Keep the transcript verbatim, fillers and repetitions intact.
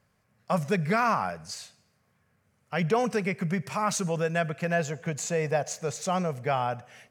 of the gods. I don't think it could be possible that Nebuchadnezzar could say that's the Son of God